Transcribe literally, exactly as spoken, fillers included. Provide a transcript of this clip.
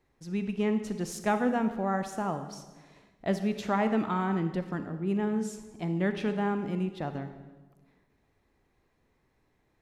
as we begin to discover them for ourselves, as we try them on in different arenas and nurture them in each other.